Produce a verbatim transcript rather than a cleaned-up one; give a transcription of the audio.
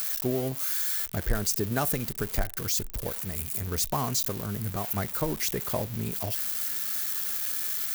school. My parents did nothing to protect or support me. In response to learning about my coach, they called me a